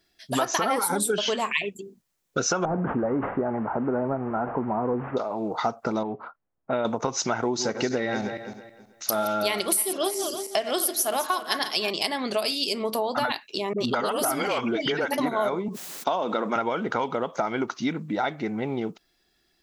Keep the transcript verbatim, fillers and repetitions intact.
تحط بس انا عليها ما صوص بحبش وتاكلها عادي. بس انا بحب في العيش، يعني بحب دايما اكل معاه رز، او حتى لو آه، بطاطس مهروسه كده يعني. ف يعني بص، الرز الرز بصراحة أنا يعني أنا من رأيي المتواضع انا يعني إن جربت الرز من اعمله الأكلات قبل اللي كده محتاجة كتير مهارة. قوي. اه جرب، ما انا بقول لك اهو، جربت اعمله كتير، بيعجن مني